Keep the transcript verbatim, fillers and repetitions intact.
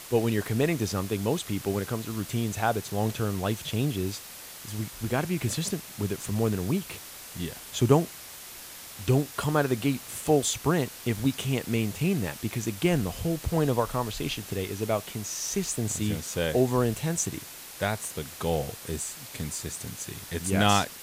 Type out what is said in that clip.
But when you're committing to something, most people, when it comes to routines, habits, long-term life changes, is we, we got to be consistent with it for more than a week. Yeah. So don't don't come out of the gate full sprint if we can't maintain that. Because, again, the whole point of our conversation today is about consistency say, over intensity. That's the goal, is consistency. It's yes. not